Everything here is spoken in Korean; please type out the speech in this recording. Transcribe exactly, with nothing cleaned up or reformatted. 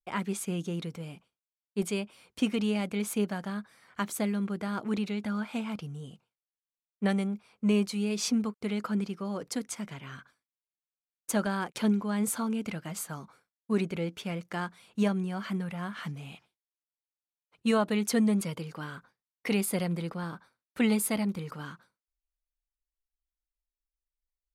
아비스에게 이르되 이제 비그리의 아들 세바가 압살롬보다 우리를 더 해하리니 너는 내 주의 신복들을 거느리고 쫓아가라. 저가 견고한 성에 들어가서 우리들을 피할까 염려하노라 하매 요압을 좇는 자들과 그렛 사람들과 블렛 사람들과